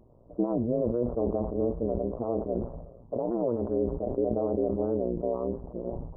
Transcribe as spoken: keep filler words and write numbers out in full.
not universal definition of intelligence, but everyone agrees that the ability of learning belongs to it.